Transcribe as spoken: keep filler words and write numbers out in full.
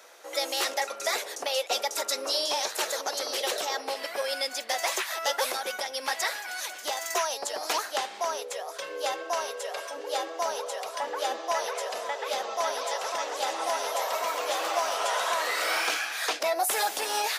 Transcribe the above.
때문에 달복다 매일 애가 터졌니 어쩜 이렇게 못 믿고 있는지 베베 이건 너리 강이 맞아 예뻐해줘 예뻐해줘 예뻐해줘 예뻐해줘 예뻐해줘 예뻐해줘 예뻐해줘 예뻐해줘 내 모습이